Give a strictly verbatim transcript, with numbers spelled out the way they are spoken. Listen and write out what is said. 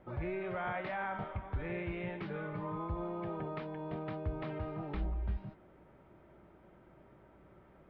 Well, here I am playing the role.